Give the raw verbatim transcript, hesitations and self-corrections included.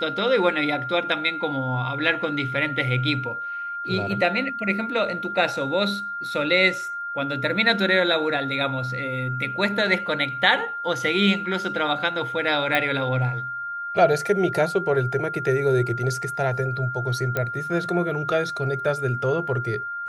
to- todo y bueno, y actuar también como hablar con diferentes equipos. Y, y Claro. también, por ejemplo, en tu caso, vos solés, cuando termina tu horario laboral, digamos, eh, ¿te cuesta desconectar o seguís incluso trabajando fuera de horario laboral? Claro, es que en mi caso, por el tema que te digo de que tienes que estar atento un poco siempre a artistas, es como que nunca desconectas del todo porque